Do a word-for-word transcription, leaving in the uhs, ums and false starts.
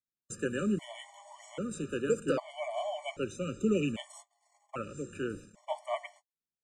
Scanner numéro un, c'est-à-dire que on appelle ça un colorimètre. Voilà, donc... Euh,